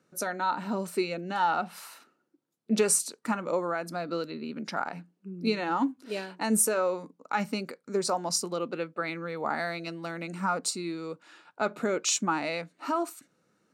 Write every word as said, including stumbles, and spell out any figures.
are not healthy enough just kind of overrides my ability to even try, mm-hmm. you know? Yeah. And so I think there's almost a little bit of brain rewiring and learning how to approach my health